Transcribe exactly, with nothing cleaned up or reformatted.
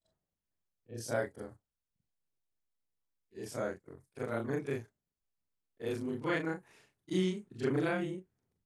Exacto, exacto. Que realmente es muy buena. Y yo me la vi.